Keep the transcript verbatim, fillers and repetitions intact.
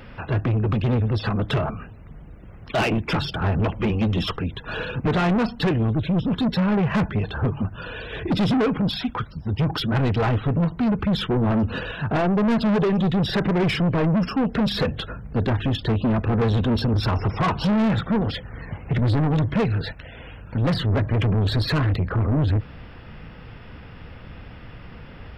that being the beginning of the summer term. I trust I am not being indiscreet, but I must tell you that he was not entirely happy at home. It is an open secret that the Duke's married life had not been a peaceful one, and the matter had ended in separation by mutual consent, the Duchess taking up her residence in the south of France. Yes, of course. It was in all the papers. The less reputable society columns.